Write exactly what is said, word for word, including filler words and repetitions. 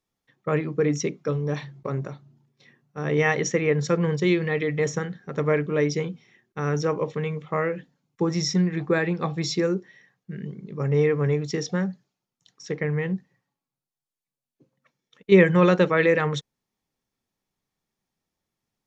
प्रहरी उपरीक्षक गंगा पन्त। यहाँ यसरी हेर्न सक्नुहुन्छ यो युनाइटेड नेसन तपाईँहरूको लागि चाहिँ जब ओपनिङ फर पोजिसन रिक्वायरिङ अफिसियल भनेर भनेको छ। यसमा सेकेन्ड मेन ए हेर्नु होला तपाईँले राम्रो